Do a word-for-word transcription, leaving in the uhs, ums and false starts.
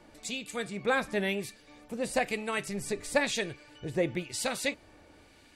T twenty Blast innings for the second night in succession as they beat Sussex